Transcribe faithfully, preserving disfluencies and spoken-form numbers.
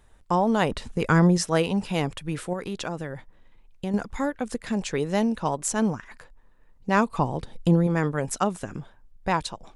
All night the armies lay encamped before each other, in a part of the country then called Senlac, now called, in remembrance of them, Battle.